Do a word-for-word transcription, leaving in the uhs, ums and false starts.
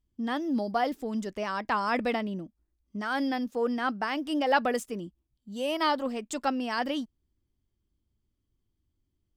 ನನ್ mobile phone ಜೊತೆ ಆಟ ಆಡ್ಬೇಡ ನೀನು. ನಾನ್ ನನ್ ಫೋನ್ನ ಬ್ಯಾಂಕಿಂಗ್‌ಗೆಲ್ಲ ಬಳಸ್ತೀನಿ. ಏನಾದ್ರೂ ಹೆಚ್ಚೂಕಮ್ಮಿ ಆದ್ರೆ